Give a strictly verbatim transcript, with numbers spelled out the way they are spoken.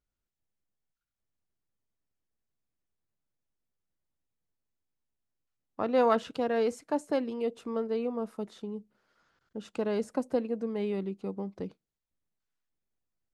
Olha, eu acho que era esse castelinho, eu te mandei uma fotinha. Acho que era esse castelinho do meio ali que eu montei.